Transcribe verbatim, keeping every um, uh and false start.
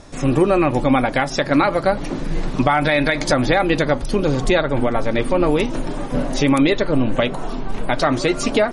Fondrona navoaka malagasy tsy akanavaka mba andraindraikitra am'izay ametraka mpitondra satria araka mivoalazanay foana hoe zay mametraka no mibaiko hatram'izay tsika